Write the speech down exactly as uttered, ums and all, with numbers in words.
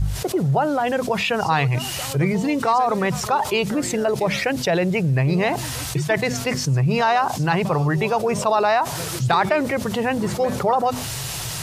देखिए one liner question आए हैं रीजनिंग का और मैथ्स का, एक भी सिंगल क्वेश्चन चैलेंजिंग नहीं है, स्टैटिस्टिक्स नहीं आया, ना ही प्रोबेबिलिटी का कोई सवाल आया, डाटा इंटरप्रिटेशन जिसको थोड़ा बहुत